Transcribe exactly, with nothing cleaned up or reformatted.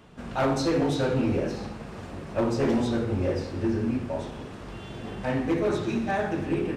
I would say most certainly yes. I would say most certainly yes. It is indeed possible. And because we have the great